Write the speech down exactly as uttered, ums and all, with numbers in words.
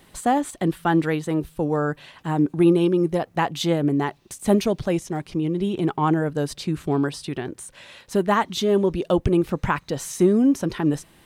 access and fundraising for um, renaming that, that gym and that central place in our community in honor of those two former students. So that gym will be opening for practice soon, sometime this